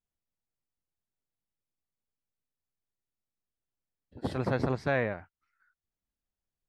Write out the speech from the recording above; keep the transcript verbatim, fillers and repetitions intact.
Selesai-selesai ya.